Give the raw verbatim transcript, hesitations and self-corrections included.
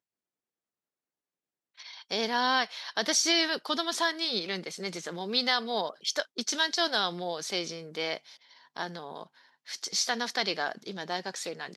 偉い。私、子供さんにんいるんですね、実は。もうみんなもう、ひと一番長男はもう成人で、あの、ふち下のふたりが今大学生なん